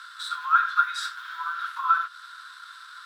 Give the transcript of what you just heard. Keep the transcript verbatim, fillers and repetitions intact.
So I place four to five.